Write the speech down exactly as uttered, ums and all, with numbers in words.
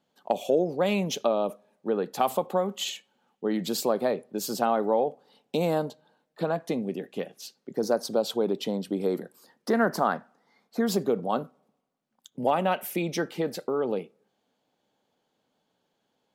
a whole range of really tough approach where you're just like, hey, this is how I roll, and connecting with your kids, because that's the best way to change behavior. Dinner time. Here's a good one. Why not feed your kids early?